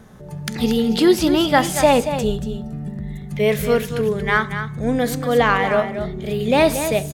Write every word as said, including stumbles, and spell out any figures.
rinchiusi nei cassetti. Per fortuna uno scolaro rilesse